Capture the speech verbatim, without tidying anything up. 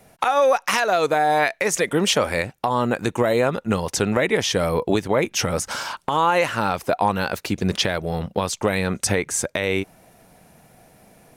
Oh, hello there. It's Nick Grimshaw here on the Graham Norton Radio Show with Waitrose. I have the honour of keeping the chair warm whilst Graham takes a